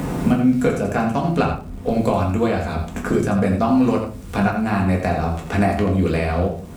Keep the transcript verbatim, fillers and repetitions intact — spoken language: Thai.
มันเกิดจากการต้องปรับองค์กรด้วยครับคือจำเป็นต้องลดพนักงานในแต่ละแผนกลงอยู่แล้ว